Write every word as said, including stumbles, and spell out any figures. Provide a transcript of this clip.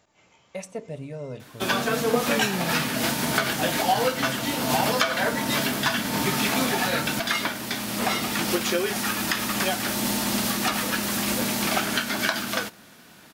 Este periodo del juego.